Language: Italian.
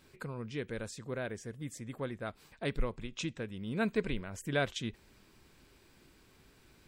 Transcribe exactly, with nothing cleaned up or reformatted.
tecnologie per assicurare servizi di qualità ai propri cittadini. In anteprima, a stilarci